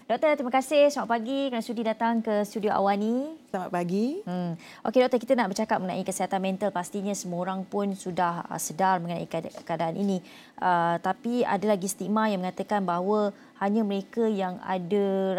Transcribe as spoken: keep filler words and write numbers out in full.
Doktor, terima kasih. Selamat pagi kerana sudi datang ke studio Awani. Selamat pagi. Hmm. Okey doktor, kita nak bercakap mengenai kesihatan mental. Pastinya semua orang pun sudah sedar mengenai keadaan ini. Uh, tapi ada lagi stigma yang mengatakan bahawa hanya mereka yang ada